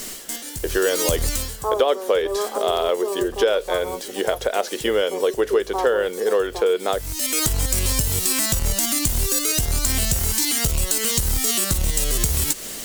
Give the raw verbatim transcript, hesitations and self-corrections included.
if you're in like a dogfight uh, with your jet and you have to ask a human like which way to turn in order to not.